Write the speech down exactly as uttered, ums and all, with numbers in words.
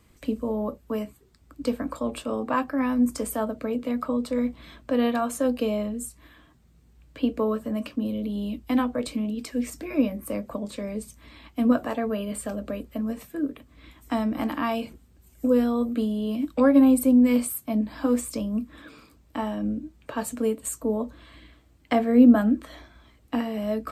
people with different cultural backgrounds to celebrate their culture, but it also gives people within the community an opportunity to experience their cultures, and what better way to celebrate than with food. Um, and I will be organizing this and hosting, um, possibly at the school, every month, a